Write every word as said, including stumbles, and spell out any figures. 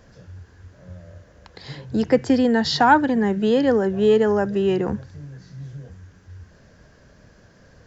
екатерина шаврина верила верила верю